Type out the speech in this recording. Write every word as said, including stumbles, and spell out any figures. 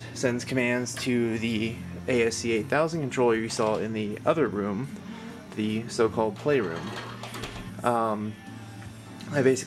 sends commands to the A S C eight thousand controller you saw in the other room, the so-called playroom. Um, I basically